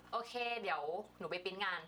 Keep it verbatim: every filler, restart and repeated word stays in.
โอเคเดี๋ยวหนูไปปริ้นงาน